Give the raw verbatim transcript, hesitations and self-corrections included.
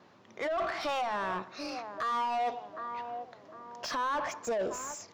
Look here, I took this.